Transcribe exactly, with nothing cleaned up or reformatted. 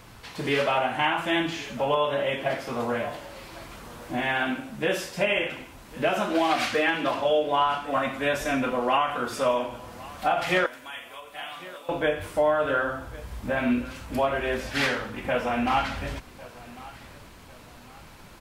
to be about a half inch below the apex of the rail. And this tape doesn't want to bend a whole lot like this into the rocker, so up here it might go down a little bit farther than what it is here, because I'm not